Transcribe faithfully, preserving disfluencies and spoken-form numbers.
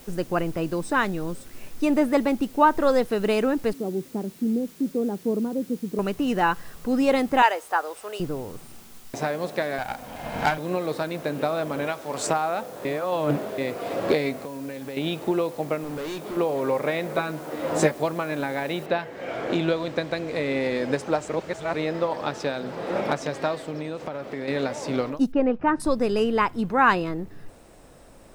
de cuarenta y dos años, quien desde el veinticuatro de febrero empezó a buscar sin éxito la forma de que su prometida pudiera entrar a Estados Unidos. Sabemos que a, a algunos los han intentado de manera forzada, eh, o, eh, eh, con el vehículo, compran un vehículo o lo rentan, se forman en la garita y luego intentan eh, desplazarse riendo hacia, hacia Estados Unidos para pedir el asilo, ¿no? Y que en el caso de Leila y Brian,